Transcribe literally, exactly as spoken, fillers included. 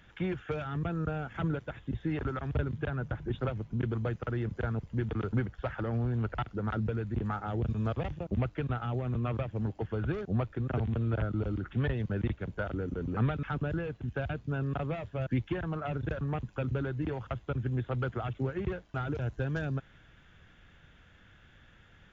كيف عملنا حمله تحسيسيه للعمال نتاعنا تحت اشراف الطبيب البيطري نتاعنا وطبيب طبيبه الصحه العموميين متعاقده مع البلديه مع اعوان النظافه، ومكننا اعوان النظافه من القفازات ومكناهم من الكمايم هذيك نتاع عمل حملات نتاعتنا النظافه في كامل ارجاء المنطقه البلديه وخاصه في المصابات العشوائيه عليها تماما.